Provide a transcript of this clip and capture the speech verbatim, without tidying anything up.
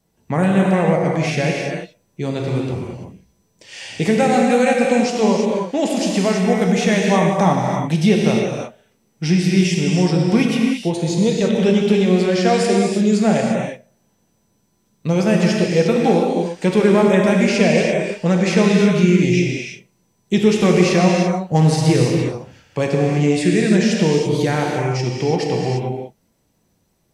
Моральное право обещать, и Он это выполнил. И когда нам говорят о том, что, ну, слушайте, ваш Бог обещает вам там, где-то, жизнь вечную, может быть, после смерти, откуда никто не возвращался, и никто не знает. Но вы знаете, что этот Бог, который вам это обещает, Он обещал и другие вещи. И то, что обещал, Он сделал. Поэтому у меня есть уверенность, что я получу то, что Бог